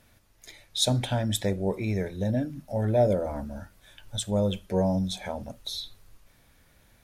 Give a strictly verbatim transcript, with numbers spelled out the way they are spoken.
Sometimes they wore either linen or leather armour, as well as bronze helmets.